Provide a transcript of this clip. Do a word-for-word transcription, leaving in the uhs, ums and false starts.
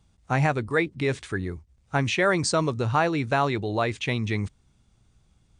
I have a great gift for you. I'm sharing some of the highly valuable life-changing